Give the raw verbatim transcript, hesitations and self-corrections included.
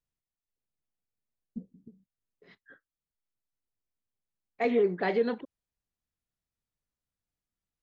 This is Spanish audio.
Ay, el gallo no, pu-